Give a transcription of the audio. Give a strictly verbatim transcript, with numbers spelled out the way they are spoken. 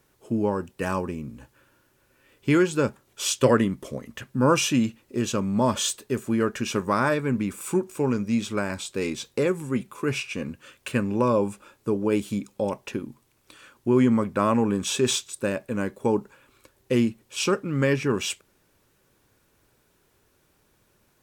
who are doubting. Here's the starting point. Mercy is a must if we are to survive and be fruitful in these last days. Every Christian can love the way he ought to. William MacDonald insists that, and I quote, a certain measure of